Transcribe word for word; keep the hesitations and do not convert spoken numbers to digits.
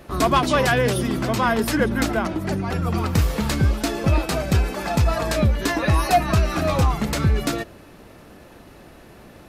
Papa, faut y aller ici. Papa, ici le plus là.